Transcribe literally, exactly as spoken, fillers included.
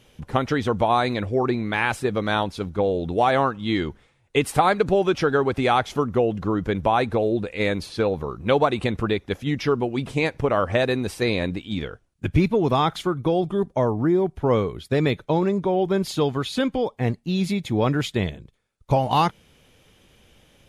Countries are buying and hoarding massive amounts of gold. Why aren't you? It's time to pull the trigger with the Oxford Gold Group and buy gold and silver. Nobody can predict the future, but we can't put our head in the sand either. The people with Oxford Gold Group are real pros. They make owning gold and silver simple and easy to understand. Call Oxford.